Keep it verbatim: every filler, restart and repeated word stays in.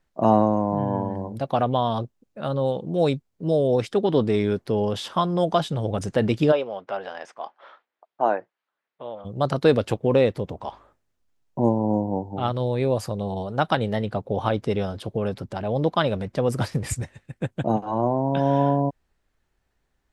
ああ、うん。だからまあ、あの、もうい、もう一言で言うと、市販のお菓子の方が絶対出来がいいものってあるじゃないですか。はい。うん。まあ、例えばチョコレートとか。おー、あの、要はその、中に何かこう入ってるようなチョコレートってあれ温度管理がめっちゃ難しいんですね。ああ、